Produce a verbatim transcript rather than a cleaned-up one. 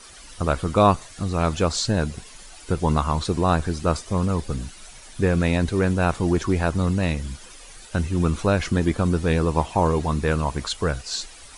And I forgot, as I have just said, that when the house of life is thus thrown open, there may enter in that for which we have no name, and human flesh may become the veil of a horror one dare not express.